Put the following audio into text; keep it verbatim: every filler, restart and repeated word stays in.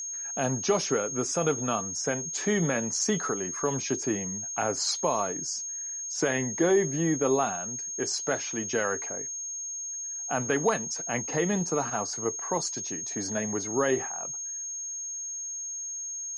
And Joshua, the son of Nun, sent two men secretly from Shittim as spies, saying, "Go view the land, especially Jericho." And they went and came into the house of a prostitute whose name was Rahab.